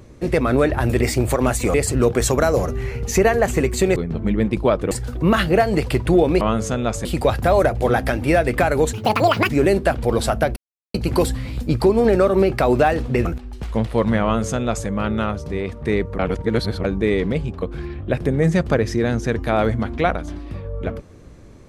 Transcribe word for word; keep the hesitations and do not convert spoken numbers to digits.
Manuel Andrés Información López Obrador. Serán las elecciones en dos mil veinticuatro más grandes que tuvo México hasta ahora por la cantidad de cargos, pero también las más violentas por los ataques políticos y con un enorme caudal de... Conforme avanzan las semanas de este proceso de México, las tendencias parecieran ser cada vez más claras. La